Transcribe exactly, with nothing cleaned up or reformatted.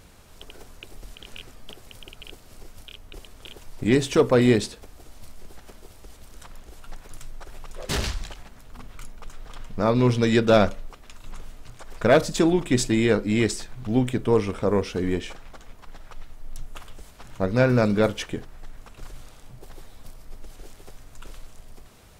Есть что поесть? Нам нужна еда. Крафтите луки, если есть. Луки тоже хорошая вещь. Погнали на ангарчики.